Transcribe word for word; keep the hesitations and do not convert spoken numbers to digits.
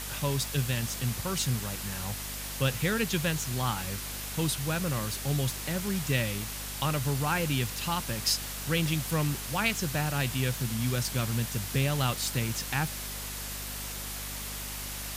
host events in person right now, but Heritage Events Live hosts webinars almost every day on a variety of topics, ranging from why it's a bad idea for the U S government to bail out states after